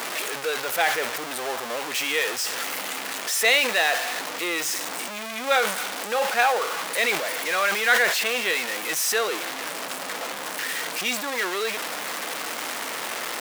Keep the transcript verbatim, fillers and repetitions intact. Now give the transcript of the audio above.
the, the fact that Putin's a workaholic, which he is, saying that is, you, you have no power anyway. You know what I mean? You're not going to change anything. It's silly. He's doing a really good...